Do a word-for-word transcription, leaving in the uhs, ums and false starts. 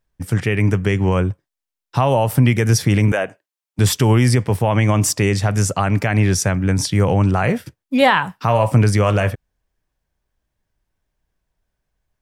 infiltrating the big world. How often do you get this feeling that the stories you're performing on stage have this uncanny resemblance to your own life? Yeah. How often does your life